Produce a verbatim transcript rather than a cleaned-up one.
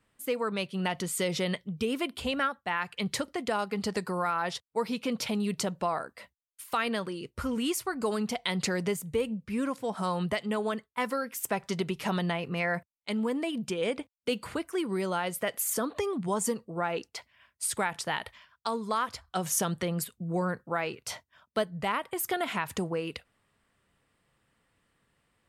They were making that decision, David came out back and took the dog into the garage where he continued to bark. Finally, police were going to enter this big, beautiful home that no one ever expected to become a nightmare, and when they did, they quickly realized that something wasn't right. Scratch that. A lot of somethings weren't right. But that is going to have to wait